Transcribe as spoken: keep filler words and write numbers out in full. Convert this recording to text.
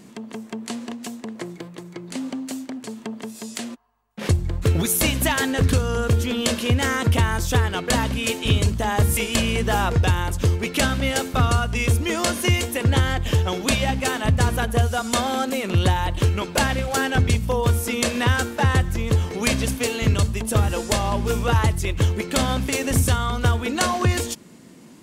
We sit on the club drinking our cans, trying to plug it in to see the bands. We come here for this music tonight, and we are gonna dance until the morning light. Nobody wanna be forcing or fighting, we just filling up the toilet while we're writing. We can't feel the sound, and we know it's